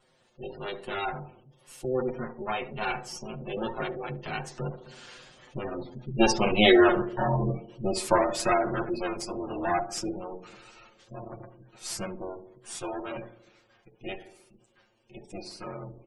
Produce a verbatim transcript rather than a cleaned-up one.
with like uh, four different white dots. They look like white dots, but you know, this one here, um, this far side represents a little lock signal uh, symbol, so that if if this uh,